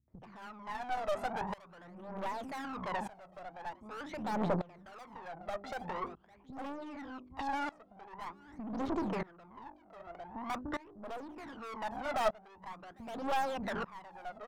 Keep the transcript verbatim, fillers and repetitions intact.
ರಸಗೊಬ್ಬರಗಳಲ್ಲಿ ರಾಸಾಯನಿಕ ರಸಗೊಬ್ಬರಗಳ ಪೋಷಕಾಂಶಗಳ ಬಳಕೆಯ ದಕ್ಷತೆ ದೃಷ್ಟಿಕೋನವನ್ನು ಮತ್ತು ರೈತರಿಗೆ ಲಭ್ಯವಾಗಬೇಕಾದ ಪರ್ಯಾಯ ಪರಿಹಾರಗಳನ್ನು